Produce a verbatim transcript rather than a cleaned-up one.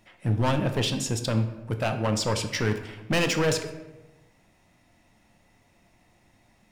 in one efficient system with that one source of truth. Manage risk